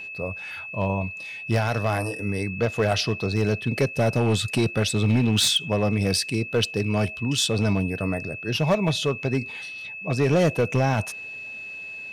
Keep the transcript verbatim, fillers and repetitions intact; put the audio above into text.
A, a járvány még befolyásolta az életünket, tehát ahhoz képest, az a mínusz valamihez képest egy nagy plusz, az nem annyira meglepő. És a harmadszor pedig azért lehetett látni,